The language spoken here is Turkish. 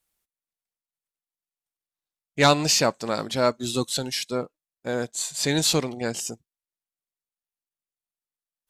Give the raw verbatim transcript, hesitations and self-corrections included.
Yanlış yaptın abi. Cevap yüz doksan üçtü. Evet. Senin sorun gelsin.